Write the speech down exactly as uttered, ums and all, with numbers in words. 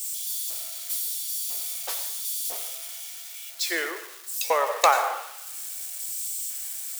two, four, five.